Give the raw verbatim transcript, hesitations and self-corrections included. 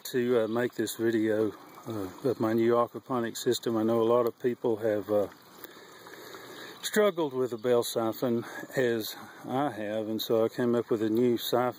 To uh, make this video uh, of my new aquaponics system. I know a lot of people have uh, struggled with a bell siphon, as I have, and so I came up with a new siphon